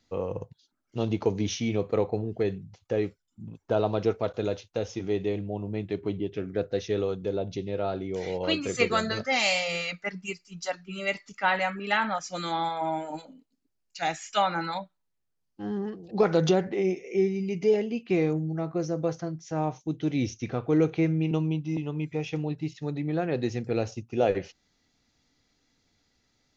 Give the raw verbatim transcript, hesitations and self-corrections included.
uh, non dico vicino, però comunque dai- dalla maggior parte della città si vede il monumento e poi dietro il grattacielo della Generali o Quindi altre cose. secondo No. te, per dirti, i giardini verticali a Milano sono, cioè, stonano? Mm, guarda, già è- è l'idea lì che è una cosa abbastanza futuristica. Quello che mi- non mi, di- non mi piace moltissimo di Milano è ad esempio la city life.